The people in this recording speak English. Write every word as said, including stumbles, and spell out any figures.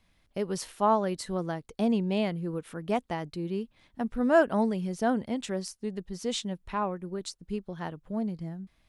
It was folly to elect any man who would forget that duty and promote only his own interests through the position of power to which the people had appointed him.